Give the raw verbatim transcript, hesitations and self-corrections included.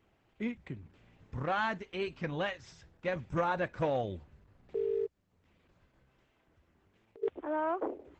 Aitken. Brad Aitken. Let's give Brad a call. Hello?